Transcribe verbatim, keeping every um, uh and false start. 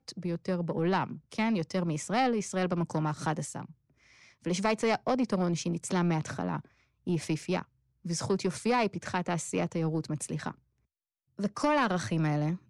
ביותר בעולם, כן? יותר מישראל, ישראל במקום ה-אחד עשר. ולשוויץ היה עוד יתרון שהיא ניצלה מההתחלה, היא יפהפייה. וזכות יופייה היא פיתחה תעשיית תיירות מצליחה. וכל הערכים האלה,